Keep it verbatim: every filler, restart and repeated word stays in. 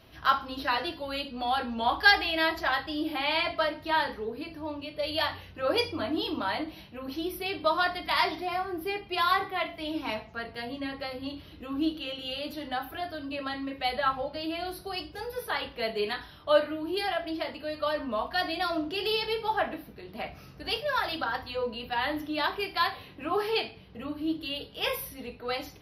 अपनी शादी को एक और मौका देना चाहती हैं, पर क्या रोहित होंगे तैयार? रोहित मन ही मन रूही से बहुत अटैच्ड है, उनसे प्यार करते हैं, पर कहीं ना कहीं रूही के लिए जो नफरत उनके मन में पैदा हो गई है उसको एकदम से साइड कर देना और रूही और अपनी शादी को एक और मौका देना उनके लिए भी बहुत डिफिकल्ट है। तो देखने वाली बात ये होगी फैंस की आखिरकार रोहित रूही के इस रिक्वेस्ट